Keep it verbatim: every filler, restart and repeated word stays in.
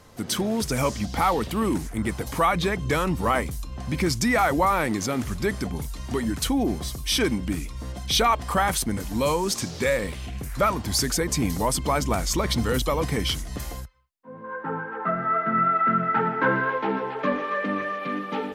The tools to help you power through and get the project done right. Because DIYing is unpredictable, but your tools shouldn't be. Shop Craftsman at Lowe's today. Valid through six eighteen while supplies last. Selection varies by location.